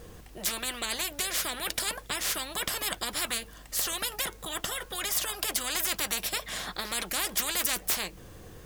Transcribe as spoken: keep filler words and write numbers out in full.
জমির মালিকদের সমর্থন আর সংগঠনের অভাবে শ্রমিকদের কঠোর পরিশ্রমকে জ্বলে যেতে দেখে আমার গা জ্বলে যাচ্ছে।